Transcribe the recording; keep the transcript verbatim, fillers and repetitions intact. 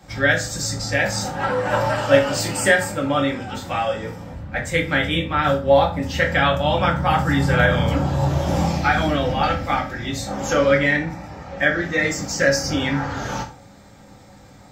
dress to success. Like, the success and the money will just follow you. I take my eight mile walk and check out all my properties that I own. I own a lot of properties. So again, everyday success team.